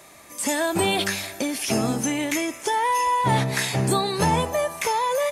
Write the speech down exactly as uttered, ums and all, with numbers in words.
Tell me if you're really there. Don't